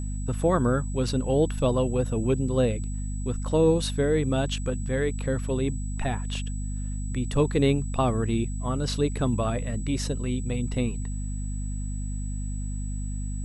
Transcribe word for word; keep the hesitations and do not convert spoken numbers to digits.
The former was an old fellow with a wooden leg, with clothes very much but very carefully patched, betokening poverty, honestly come by and decently maintained.